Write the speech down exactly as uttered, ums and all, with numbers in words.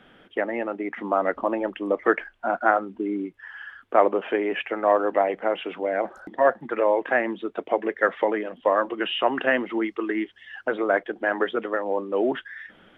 Kenny and indeed from Manor Cunningham to Lifford uh, and the Ballybofey Eastern Order bypass as well. Important at all times that the public are fully informed, because sometimes we believe as elected members that everyone knows.